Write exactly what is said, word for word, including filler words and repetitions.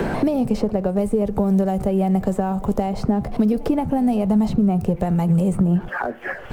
Melyek esetleg a vezérgondolatai ennek az alkotásnak? Mondjuk kinek lenne érdemes mindenképpen megnézni? Hát